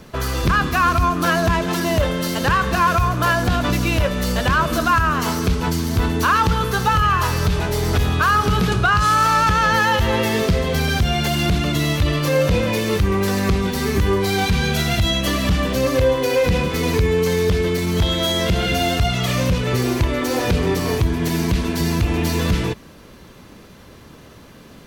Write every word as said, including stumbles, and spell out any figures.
I've got all my life to live, and I've got all my love to give, and I'll survive. I will survive. I will survive.